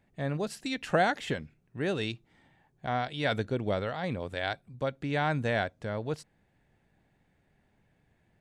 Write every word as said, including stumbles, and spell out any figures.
And what's the attraction, really? Uh, yeah, the good weather, I know that. But beyond that, uh, what's